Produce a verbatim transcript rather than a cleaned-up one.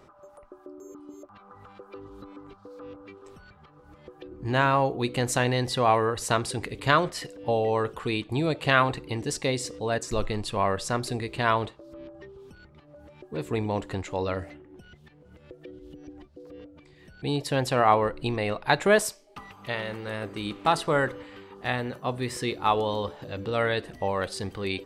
Now we can sign into our Samsung account or create new account. In this case, let's log into our Samsung account with remote controller. We need to enter our email address and uh, the password, and obviously I will uh, blur it or simply